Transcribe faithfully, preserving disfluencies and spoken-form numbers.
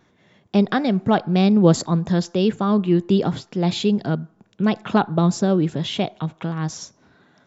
An unemployed man was on Thursday found guilty of slashing a nightclub bouncer with a shard of glass